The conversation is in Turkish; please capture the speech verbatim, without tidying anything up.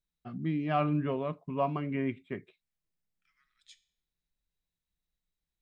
Yani bir yardımcı olarak kullanman gerekecek. Açık.